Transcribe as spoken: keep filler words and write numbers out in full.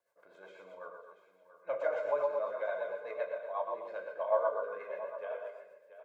position where, no, Josh was another guy that if they had a problem, he had a guard or they had a depth,